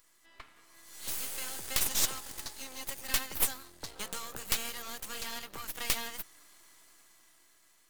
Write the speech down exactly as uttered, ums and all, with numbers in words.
мне так нравится. Я долго верила, твоя любовь проявится.